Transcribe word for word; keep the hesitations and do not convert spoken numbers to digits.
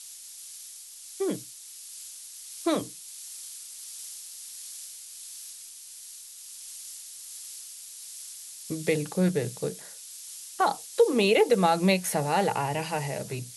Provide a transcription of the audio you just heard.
हुँ, हुँ, बिल्कुल, बिल्कुल। हाँ, तो मेरे दिमाग में एक सवाल आ रहा है अभी।